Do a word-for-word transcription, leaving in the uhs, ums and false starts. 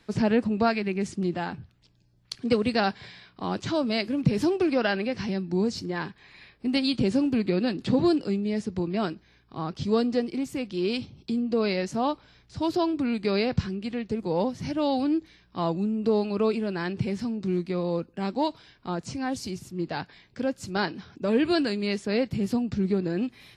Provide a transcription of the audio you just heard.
사를 공부하게 되겠습니다. 근데 우리가 어, 처음에 그럼 대성불교라는 게 과연 무엇이냐? 근데 이 대성불교는 좁은 의미에서 보면 어, 기원전 일 세기 인도에서 소성불교의 반기를 들고 새로운 어, 운동으로 일어난 대성불교라고 어, 칭할 수 있습니다. 그렇지만 넓은 의미에서의 대성불교는